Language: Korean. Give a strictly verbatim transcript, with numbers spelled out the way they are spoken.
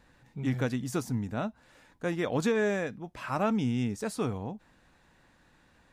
일까지 네. 있었습니다. 그러니까 이게 어제 뭐 바람이 셌어요.